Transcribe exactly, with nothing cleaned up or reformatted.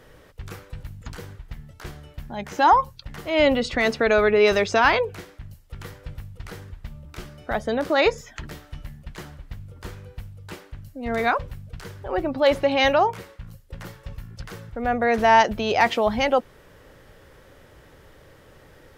like so, and just transfer it over to the other side. Press into place. Here we go. And we can place the handle. Remember that the actual handle